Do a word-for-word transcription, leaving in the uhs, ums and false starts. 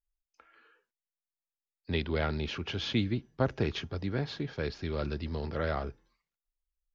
Nei due anni successivi partecipa a diversi festival di Montréal.